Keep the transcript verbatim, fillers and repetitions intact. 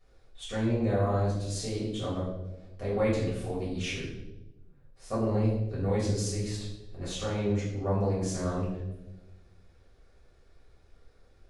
Straining their eyes to see each other, they waited for the issue. Suddenly, the noises ceased, and a strange, rumbling sound